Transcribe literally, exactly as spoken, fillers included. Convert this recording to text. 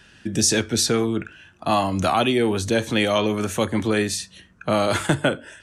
This episode, um, the audio was definitely all over the fucking place. Uh,